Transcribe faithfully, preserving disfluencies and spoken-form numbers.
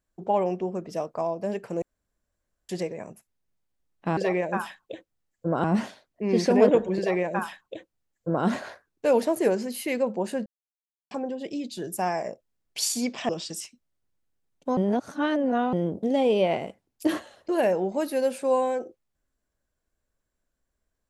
包容度会比较高，但是可能是这个样子，啊、是这个样子。什么啊？嗯，生活不是这个样子。什么？对，我上次有一次去一个博士，他们就是一直在批判的事情。很汗呐，很累耶。对，我会觉得说，